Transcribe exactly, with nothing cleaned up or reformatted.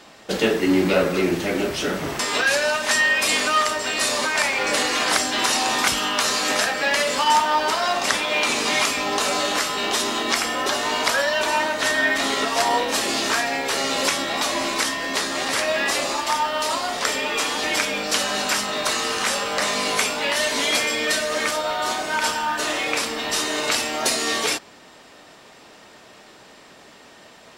Then you've got to believe in taking up surfing.